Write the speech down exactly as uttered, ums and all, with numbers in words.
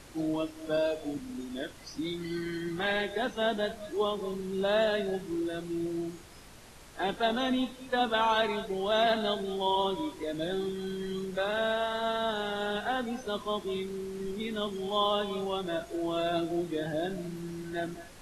توفى كل نفس ما كسبت وهم لا يظلمون أفمن اتبع رضوان الله كمن باء بسخط من الله ومأواه جهنم